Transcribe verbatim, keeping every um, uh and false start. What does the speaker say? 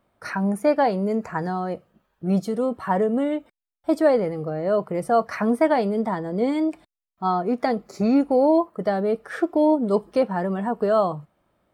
강세가 있는 단어 위주로 발음을 해줘야 되는 거예요. 그래서 강세가 있는 단어는 어, 일단 길고 그 다음에 크고 높게 발음을 하고요.